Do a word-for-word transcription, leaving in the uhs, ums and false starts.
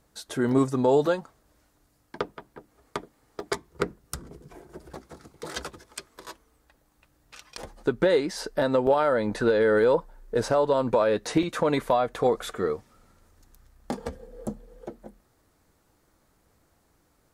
So to remove the molding, the base and the wiring to the aerial is held on by a T twenty-five torque screw.